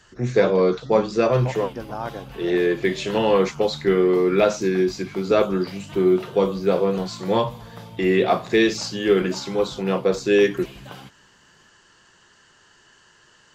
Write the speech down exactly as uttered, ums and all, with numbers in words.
faire euh, trois visa run, tu vois. Et effectivement, euh, je pense que là, c'est c'est faisable, juste euh, trois visa run en six mois. Et après, si euh, les six mois se sont bien passés, que